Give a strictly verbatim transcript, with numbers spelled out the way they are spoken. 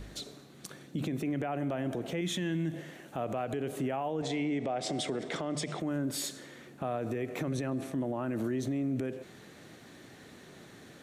You can think about him by implication, uh, by a bit of theology, by some sort of consequence uh, that comes down from a line of reasoning. But